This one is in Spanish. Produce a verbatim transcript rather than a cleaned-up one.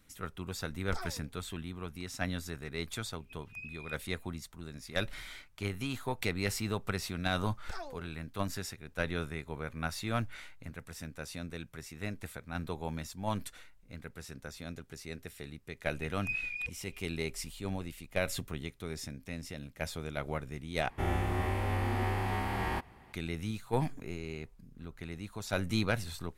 ministro Arturo Saldívar presentó su libro diez años de derechos, autobiografía jurisprudencial, que dijo que había sido presionado por el entonces secretario de Gobernación en representación del presidente Fernando Gómez Montt, en representación del presidente Felipe Calderón. Dice que le exigió modificar su proyecto de sentencia en el caso de la guardería. Que le dijo, eh, lo que le dijo Saldívar, eso es lo